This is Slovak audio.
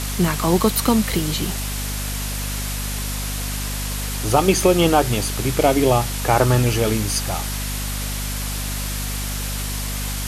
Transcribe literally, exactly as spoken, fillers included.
na Golgotskom kríži. Zamyslenie na dnes pripravila Karmen Želinská.